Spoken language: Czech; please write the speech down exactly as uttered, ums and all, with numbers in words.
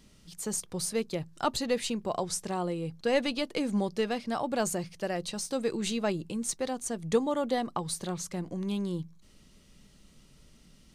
cest po světě a především po Austrálii. To je vidět i v motivech na obrazech, které často využívají inspirace v domorodém australském umění.